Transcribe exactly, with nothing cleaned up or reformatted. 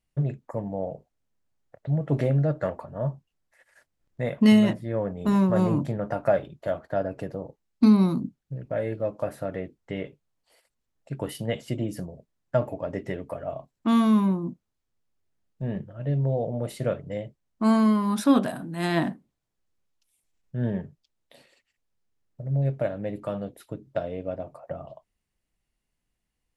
ソニックも、もともとゲームだったのかなね、同ね。じよううに、まあ人んうん。気の高いキャラクターだけど、うん。それが映画化されて、結構しね、シリーズも何個か出てるから、うん。うん、あれも面白いね。うん。そうだよね。うん。あれもやっぱりアメリカの作った映画だから、